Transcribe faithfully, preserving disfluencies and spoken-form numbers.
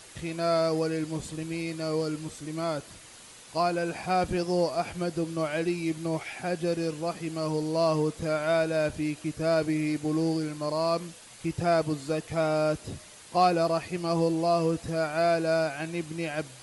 لشيخنا وللمسلمين والمسلمات. قال الحافظ أحمد بن علي بن حجر رحمه الله تعالى في كتابه بلوغ المرام كتاب الزكاة، قال رحمه الله تعالى عن ابن عباس